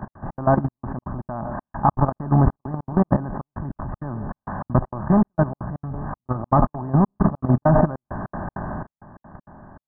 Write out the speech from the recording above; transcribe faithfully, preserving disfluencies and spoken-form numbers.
הממשלה היא זו שמחליטה אך ורק אלו מסורים אומרים, אלה צריך להתחשב בצרכים של האזרחים ברמת האוריינות והמידע של האזרחים.